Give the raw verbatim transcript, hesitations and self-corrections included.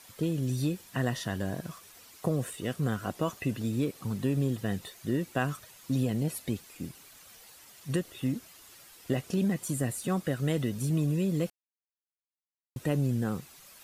liées à la chaleur, confirme un rapport publié en deux mille vingt-deux par l'I N S P Q. De plus, la climatisation permet de diminuer les contaminants